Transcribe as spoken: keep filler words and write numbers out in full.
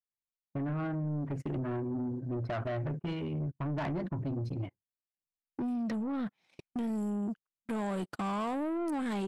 Thì nó thực sự là mình trở về với cái hoang dại nhất của mình chị nhỉ? Ừ, đúng rồi. Ừ, rồi có ngoài